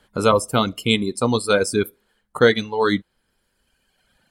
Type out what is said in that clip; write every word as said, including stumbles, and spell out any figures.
as I was telling Candy, it's almost as if Craig and Lori